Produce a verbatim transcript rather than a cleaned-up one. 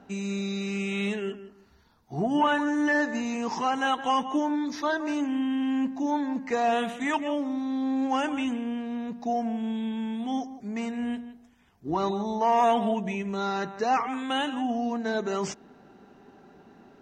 هو الذي خلقكم فمنكم كافر ومنكم مؤمن والله بما تعملون بصير.